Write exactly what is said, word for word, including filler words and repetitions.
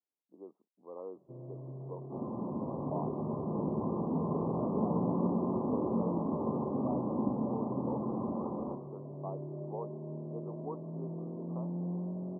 because what I was getting from thirty-five deployed, and the wood is the practice.